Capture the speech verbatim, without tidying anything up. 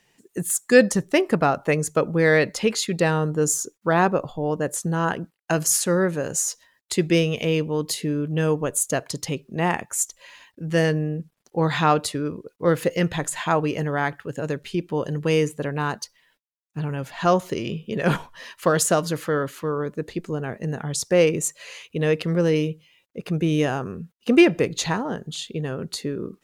it's good to think about things, but where it takes you down this rabbit hole that's not of service to being able to know what step to take next, then, or how to, or if it impacts how we interact with other people in ways that are not, I don't know, if healthy, you know, for ourselves or for, for the people in our, in our space, you know, it can really, it can be, um, it can be a big challenge, you know, to